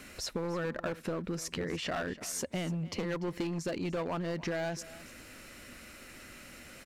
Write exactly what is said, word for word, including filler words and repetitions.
forward are filled with scary sharks and terrible things that you don't want to address.